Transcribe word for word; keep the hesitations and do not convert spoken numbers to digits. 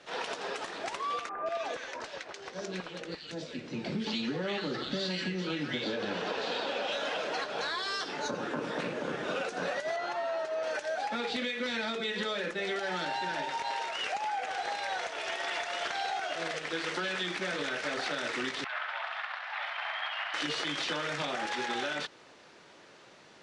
Folks, you've been great. I hope you enjoyed it. Thank you very much. Good night. There's a brand new Cadillac outside for each. Just see Charlie Hodge in the last.